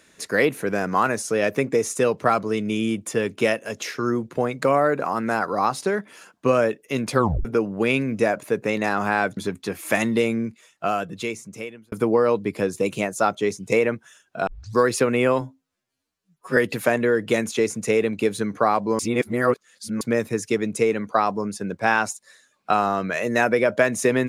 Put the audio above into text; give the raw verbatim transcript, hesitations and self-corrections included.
It's great for them, honestly. I think they still probably need to get a true point guard on that roster. But in terms of the wing depth that they now have, in terms of defending uh, the Jason Tatums of the world, because they can't stop Jason Tatum, uh, Royce O'Neal, great defender against Jason Tatum, gives him problems. Zenith Miro Smith has given Tatum problems in the past. Um, and now they got Ben Simmons,